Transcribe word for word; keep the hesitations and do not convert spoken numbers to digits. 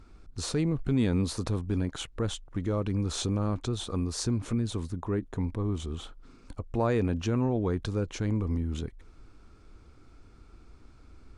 The same opinions that have been expressed regarding the sonatas and the symphonies of the great composers apply in a general way to their chamber music.